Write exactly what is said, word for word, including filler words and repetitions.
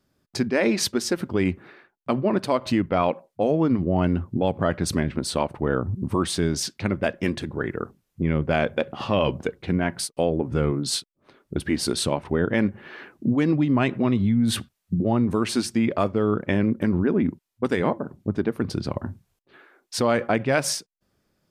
Today, specifically, I want to talk to you about all-in-one law practice management software versus kind of that integrator, you know, that, that hub that connects all of those, those pieces of software, and when we might want to use one versus the other, and, and really what they are, what the differences are. So I, I guess